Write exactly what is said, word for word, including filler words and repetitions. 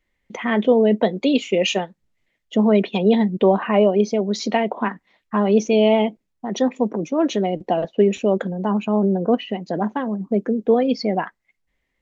他作为本地学生就会便宜很多，还有一些无息贷款，还有一些啊政府补助之类的，所以说可能到时候能够选择的范围会更多一些吧。